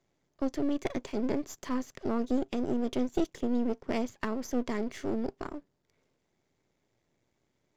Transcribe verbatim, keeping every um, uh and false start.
Automated attendance, task logging and emergency cleaning requests are also done through mobile.